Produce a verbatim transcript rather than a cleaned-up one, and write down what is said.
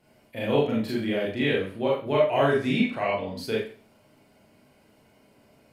and open to the idea of what, what are the problems that